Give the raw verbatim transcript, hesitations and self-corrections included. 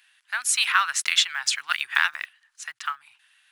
I don't see how the station master let you have it, said Tommy.